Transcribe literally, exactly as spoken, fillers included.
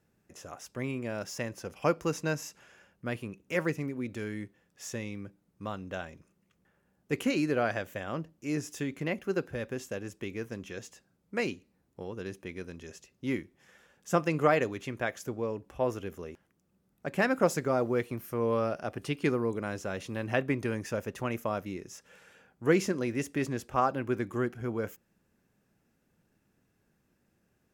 It's us, bringing a sense of hopelessness, making everything that we do seem mundane. The key that I have found is to connect with a purpose that is bigger than just me, or that is bigger than just you. Something greater which impacts the world positively. I came across a guy working for a particular organisation and had been doing so for twenty-five years. Recently, this business partnered with a group who were